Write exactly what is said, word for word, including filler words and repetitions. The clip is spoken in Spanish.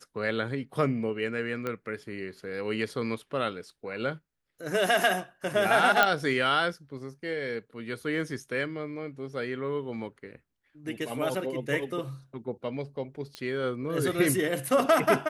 escuela y cuando viene viendo el precio y dice, oye, eso no es para la escuela. Ah, sí, ah, pues es que pues yo estoy en sistemas, ¿no? Entonces ahí luego como que De que ocupamos, fueras arquitecto. ocupamos compus chidas, ¿no? Eso no es cierto.